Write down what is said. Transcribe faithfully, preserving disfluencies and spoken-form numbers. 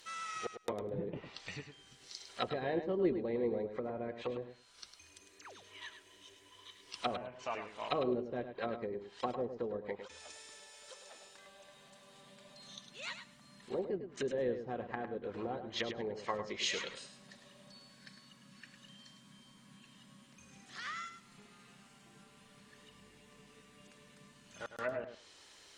Okay, I am totally blaming Link for that, actually. Oh, that's not your fault. Oh, and the spec. Okay, Flapwing's still working. Link today has had a habit of not jumping as far as he should have. Alright.